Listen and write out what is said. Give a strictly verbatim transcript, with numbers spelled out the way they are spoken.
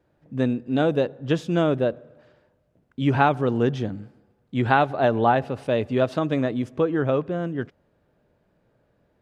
then know that, just know that you have religion. You have a life of faith. You have something that you've put your hope in. You're